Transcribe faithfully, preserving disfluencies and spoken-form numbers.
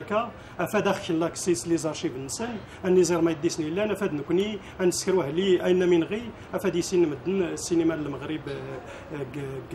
افاد لاكسيس لي زارشيف النسان النزار ما يديسني لا انا فاد نكوني نسكروه لي اين من غي افاد يسين مدن السينما المغرب